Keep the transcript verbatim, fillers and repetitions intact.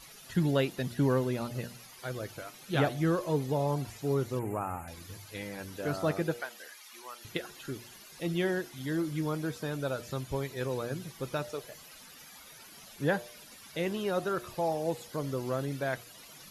too late than too early on him. I like that. Yeah, yep. You're along for the ride, and just uh, like a defender. You want, yeah, true. And you're you you understand that at some point it'll end, but that's okay. Yeah. Any other calls from the running back